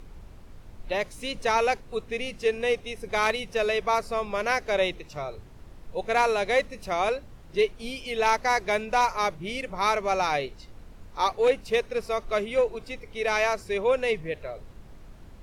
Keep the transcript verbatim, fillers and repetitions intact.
Taxi चालक उत्तरी चेन्नई दिस गाड़ी चलयबासँ मना करैत छल। ओकरा लगैत छल जे ई इलाका गन्दा आ भीड़ भाड़वला अछि आ ओहि क्षेत्रसँ कहियो उचित किराया सेहो नहि भेटल।